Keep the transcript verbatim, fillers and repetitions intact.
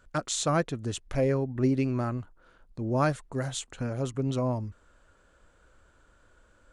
At sight of this pale, bleeding man, the wife grasped her husband's arm.